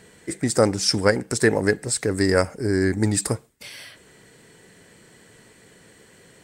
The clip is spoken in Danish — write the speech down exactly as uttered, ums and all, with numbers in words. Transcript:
Statsministeren suverænt bestemmer, hvem der skal være øh, ministre.